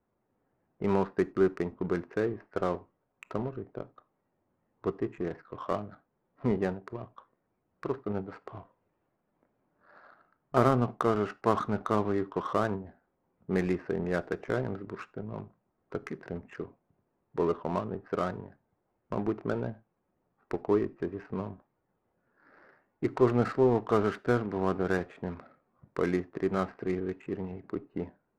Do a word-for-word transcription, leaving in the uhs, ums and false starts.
і мостить липень кубельце із трав. Та може й так, бо ти чиясь кохана. Ні, я не плакав, просто не доспав. А ранок, кажеш, пахне кавою кохання, меліса й м'ята чаєм з бурштином. Таки тремчу, бо лихоманить зрання, мабуть, мене спокоїться зі сном. І кожне слово, кажеш, теж бува доречним, в палітрі настрої вечірньої путі.